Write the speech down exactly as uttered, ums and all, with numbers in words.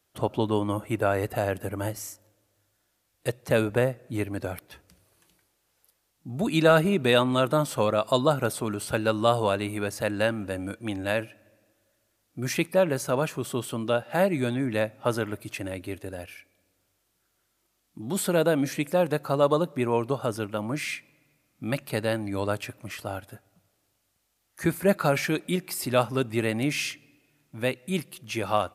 topluluğunu hidayete erdirmez. Et-Tevbe yirmi dört. Bu ilahi beyanlardan sonra Allah Resulü sallallahu aleyhi ve sellem ve müminler, müşriklerle savaş hususunda her yönüyle hazırlık içine girdiler. Bu sırada müşrikler de kalabalık bir ordu hazırlamış, Mekke'den yola çıkmışlardı. Küfre karşı ilk silahlı direniş ve ilk cihad,